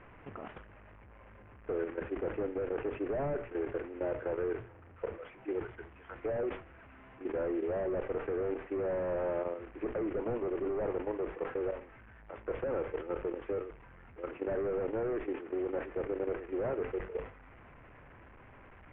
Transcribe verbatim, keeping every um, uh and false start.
La situación de necesidad se determina a través positivo de servicios sociales y de aí va la procedencia de que país do mundo, de que lugar do mundo procedan as personas, pero non pueden ser originarios de nueve si se vive unha situación de necesidad, etcétera.